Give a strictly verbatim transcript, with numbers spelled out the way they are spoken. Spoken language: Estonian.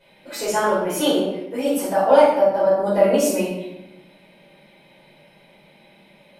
Üks ei saanud me siin ühitseda oletatavat modernismi